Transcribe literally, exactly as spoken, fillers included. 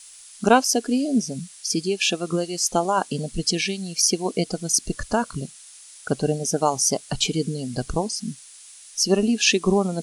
Граф Сакриензен, сидевший во главе стола и на протяжении всего этого спектакля, который назывался очередным допросом, сверливший Гронена